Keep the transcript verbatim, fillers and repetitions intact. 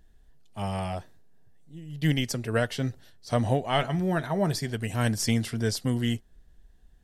Uh, you, you do need some direction. So I'm ho- I, I'm more. I want to see the behind the scenes for this movie.